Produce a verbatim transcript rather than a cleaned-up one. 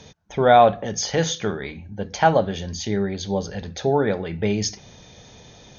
Throughout its history, the television series was editorially based